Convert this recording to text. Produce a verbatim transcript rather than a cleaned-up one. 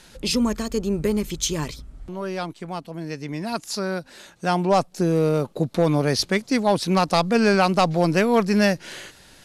Jumătate din beneficiari. Noi am chemat oameni de dimineață, le-am luat cuponul respectiv, au semnat tabelele, le-am dat bon de ordine.